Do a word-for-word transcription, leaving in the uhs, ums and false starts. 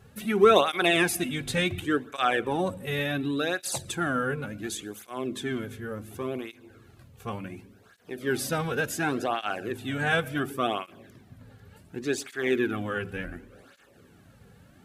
If you will, I'm going to ask that you take your Bible and let's turn, I guess your phone too, if you're a phony, phony. If you're someone, that sounds odd. If you have your phone, I just created a word there.